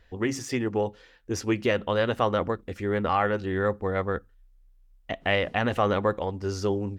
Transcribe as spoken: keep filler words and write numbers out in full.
Reese's Senior Bowl this weekend on N F L Network. If you're in Ireland or Europe, wherever, uh, N F L Network on D A Z N